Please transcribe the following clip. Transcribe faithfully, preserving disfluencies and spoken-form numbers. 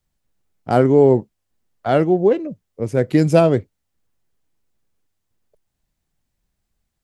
Algo, algo bueno. O sea, quién sabe.